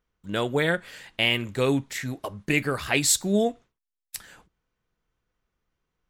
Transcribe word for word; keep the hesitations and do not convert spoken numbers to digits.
nowhere and go to a bigger high school